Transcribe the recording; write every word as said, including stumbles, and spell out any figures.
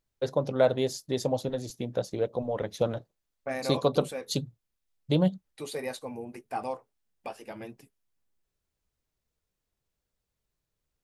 Puedes controlar diez emociones distintas y ver cómo reaccionan. Pero sí, tú, ser, sí. Dime. Tú serías como un dictador, básicamente.